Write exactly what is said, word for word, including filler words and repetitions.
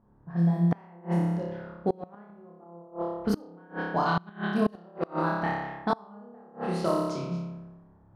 很难带。对，我妈妈也有把我，不是我妈，我阿妈，因为我小时候有阿妈带，然后我阿妈就带我去收金。